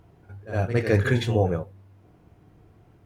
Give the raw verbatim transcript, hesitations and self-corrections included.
เอ่อไม่เกินครึ่งชั่วโมงเดี๋ยว